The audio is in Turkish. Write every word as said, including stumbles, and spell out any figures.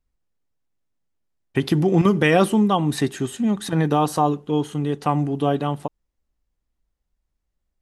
Peki bu unu beyaz undan mı seçiyorsun yoksa hani daha sağlıklı olsun diye tam buğdaydan falan?